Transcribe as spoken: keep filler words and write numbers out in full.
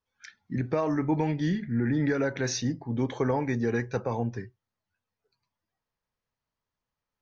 Ils parlent le bobangi, le lingala classique ou d'autres langues et dialectes apparentés.